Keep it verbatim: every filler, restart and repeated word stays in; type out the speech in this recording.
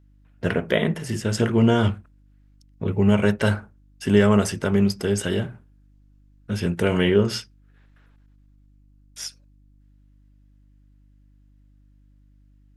De repente, si se hace alguna, alguna reta, si le llaman así también ustedes allá, así entre amigos.